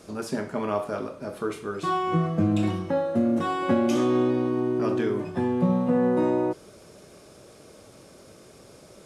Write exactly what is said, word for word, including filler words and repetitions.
And let's say I'm coming off that, that first verse. I'll do